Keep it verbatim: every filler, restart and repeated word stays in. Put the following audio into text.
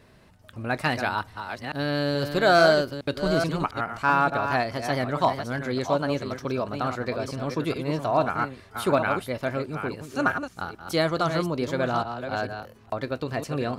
我们来看一下啊，呃，随着通信行程码它表态下线之后，很多人质疑说，那你怎么处理我们当时这个行程数据？因为你走到哪儿，去过哪儿，这也算是用户隐私嘛啊。既然说当时目的是为了呃搞这个动态清零，